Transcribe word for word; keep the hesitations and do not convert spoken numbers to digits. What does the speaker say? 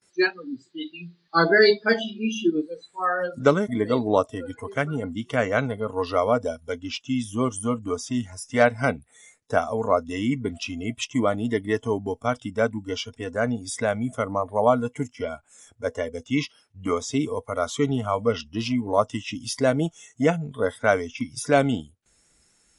generally speaking, are very touchy issues as far as دەڵێک لەگەڵ وڵاتە یەکگرتووەکانی ئەمریکا یان لەگەڵ ڕۆژاوادا بەگشتی زۆر زۆر دۆسیەی هەستیار هەن تا ئەو ڕادەیەی بنچینەی پشتیوانی دەگرێتەوە بۆ پارتی داد و گەشەپێدانی ئیسلامی فەرمانڕەوا لە تورکیا بە تایبەتیش دۆسیەی ئۆپەراسیۆنی هاوبەش دژی وڵاتێکی ئیسلامی یان ڕێکخراوێکی ئیسلامی.